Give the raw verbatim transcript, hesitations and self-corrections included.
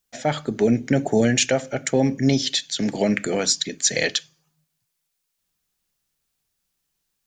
mehrfach gebundene Kohlenstoffatom nicht zum Grundgerüst gezählt.